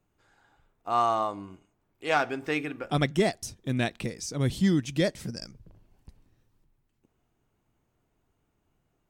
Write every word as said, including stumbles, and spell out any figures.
Um, yeah, I've been thinking about. I'm a get in that case. I'm a huge get for them.